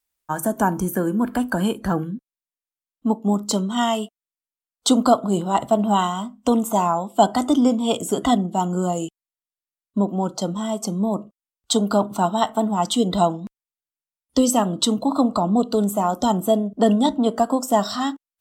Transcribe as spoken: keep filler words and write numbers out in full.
ra toàn thế giới một cách có hệ thống. Mục một chấm hai Trung cộng hủy hoại văn hóa, tôn giáo và cắt đứt liên hệ giữa thần và người. Mục một chấm hai chấm một Trung cộng phá hoại văn hóa truyền thống. Tuy rằng Trung Quốc không có một tôn giáo toàn dân đơn nhất như các quốc gia khác,